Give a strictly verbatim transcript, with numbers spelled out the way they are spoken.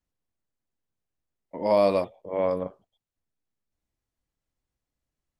Voilà, voilà.